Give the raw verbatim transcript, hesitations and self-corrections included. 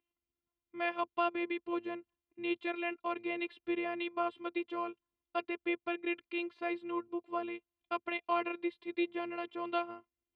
ਮੈਂ ਹੱਪਾ ਬੇਬੀ ਭੋਜਨ, Natureland organics biryani basmati ਚੌਲ ਅਤੇ ਪੇਪਰਗ੍ਰਿਡ ਕਿੰਗ ਸਾਈਜ਼ ਨੋਟਬੁੱਕ ਵਾਲੇ ਆਪਣੇ ਆਰਡਰ ਦੀ ਸਥਿਤੀ ਜਾਣਨਾ ਚਾਹੁੰਦਾ ਹਾਂ।